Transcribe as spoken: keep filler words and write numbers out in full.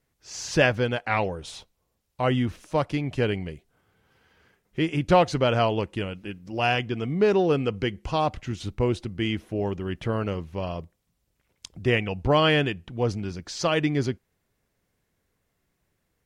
Seven hours. Are you fucking kidding me? He he talks about how, look, you know, it, it lagged in the middle, and the big pop, which was supposed to be for the return of uh, Daniel Bryan, it wasn't as exciting as it